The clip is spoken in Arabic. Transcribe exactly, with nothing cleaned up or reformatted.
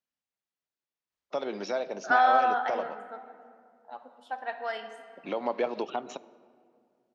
الطالب المثالي كان اسمها اوائل آه الطلبه. أيوة بالظبط. أنا كنت مش فاكرة كويس. اللي هم بياخدوا خمسه